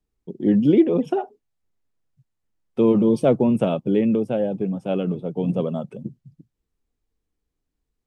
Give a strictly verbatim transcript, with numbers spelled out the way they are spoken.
इडली डोसा? तो डोसा कौन सा, प्लेन डोसा या फिर मसाला डोसा, कौन सा बनाते हैं?